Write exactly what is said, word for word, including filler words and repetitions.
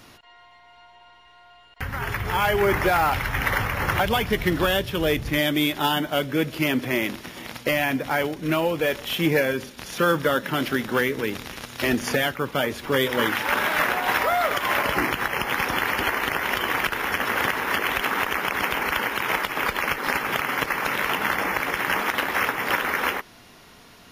I would, uh, I'd like to congratulate Tammy on a good campaign. And I know that she has served our country greatly and sacrificed greatly.